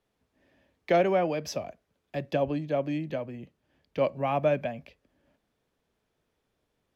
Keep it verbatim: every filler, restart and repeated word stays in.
Go to our website at w w w dot rabobank